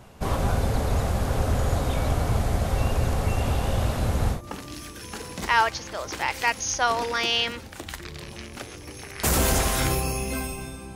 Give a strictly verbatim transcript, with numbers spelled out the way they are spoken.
Ow, it just goes back. That's so lame.